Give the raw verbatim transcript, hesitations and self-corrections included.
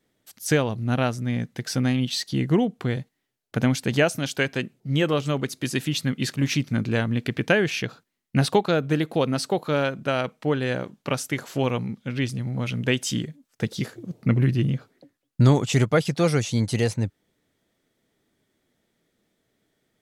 в целом на разные таксономические группы, потому что ясно, что это не должно быть специфичным исключительно для млекопитающих. Насколько далеко, насколько до более простых форм жизни мы можем дойти в таких вот наблюдениях? Ну, черепахи тоже очень интересны.